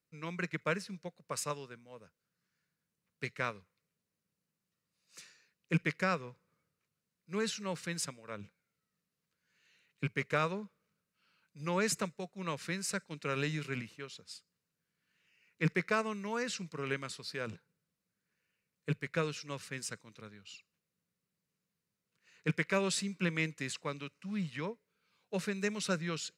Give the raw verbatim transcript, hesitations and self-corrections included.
un nombre que parece un poco pasado de moda: pecado. El pecado no es una ofensa moral. El pecado no es tampoco una ofensa contra leyes religiosas. El pecado no es un problema social. El pecado es una ofensa contra Dios. El pecado simplemente es cuando tú y yo ofendemos a Dios